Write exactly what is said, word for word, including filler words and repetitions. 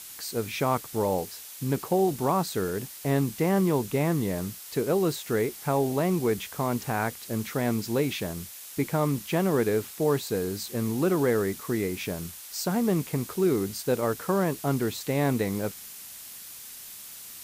of Jacques Brault, Nicole Brossard, and Daniel Gagnon to illustrate how language contact and translation become generative forces in literary creation. Simon concludes that our current understanding of